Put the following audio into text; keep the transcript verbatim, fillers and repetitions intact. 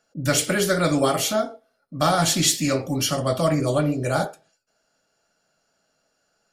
Després de graduar-se, va assistir al Conservatori de Leningrad.